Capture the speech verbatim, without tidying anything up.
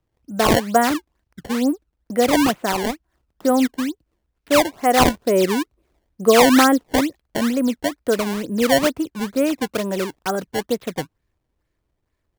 ബാഗ്ബാൻ, ധൂം, ഗരം മസാല, ക്യോങ്കി, ഫിർ Hera fairy, Golmaal ഫിൽ unlimited തുടങ്ങി നിരവധി വിജയ ചിത്രങ്ങളിൽ അവർ പ്രത്യക്ഷപ്പെട്ടു.